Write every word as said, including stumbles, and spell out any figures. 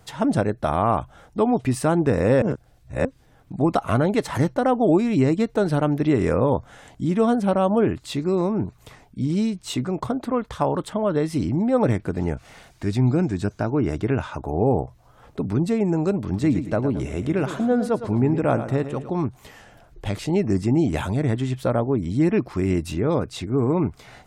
참 잘했다. 너무 비싼데 에? 뭐 안 한 게 잘했다라고 오히려 얘기했던 사람들이에요. 이러한 사람을 지금 이 지금 컨트롤 타워로 청와대에서 임명을 했거든요. 늦은 건 늦었다고 얘기를 하고 또 문제 있는 건 문제 있다고 얘기를 하면서 국민들한테 조금 백신이 늦으니 양해를 해 주십사라고 이해를 구해야지요. 지금